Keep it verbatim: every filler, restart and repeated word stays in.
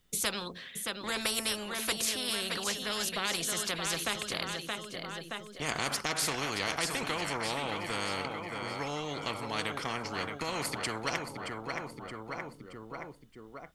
some some remaining, remaining fatigue remaining with those body systems affected. affected. Yeah, ab- absolutely. I, I think overall the, the role of mitochondria, both direct, direct, direct, direct, direct, direct.